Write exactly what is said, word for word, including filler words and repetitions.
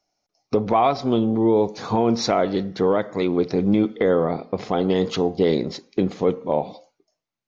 The Bosman rule coincided directly with a new era of financial gains in football.